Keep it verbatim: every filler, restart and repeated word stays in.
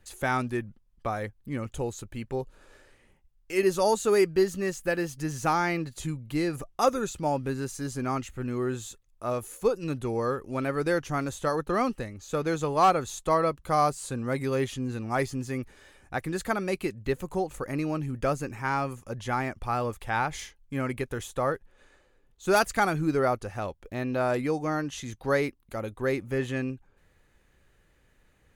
It's founded by, you know, Tulsa people. It is also a business that is designed to give other small businesses and entrepreneurs a foot in the door whenever they're trying to start with their own thing. So there's a lot of startup costs and regulations and licensing that can just kind of make it difficult for anyone who doesn't have a giant pile of cash, you know, to get their start. So that's kind of who they're out to help. And uh, you'll learn she's great, got a great vision.